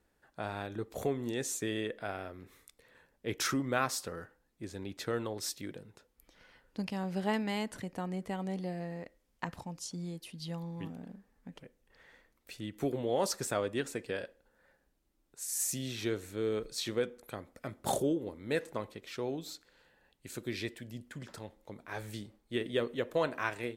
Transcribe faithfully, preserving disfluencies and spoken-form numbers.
Euh, le premier, c'est um, « A true master is an eternal student ». Donc, un vrai maître est un éternel euh, apprenti, étudiant. Oui. Euh, okay. Puis, pour moi, ce que ça veut dire, c'est que si je veux, si je veux être comme un pro ou un maître dans quelque chose, il faut que j'étudie tout le temps, comme à vie. Il n'y a, a, a pas un arrêt.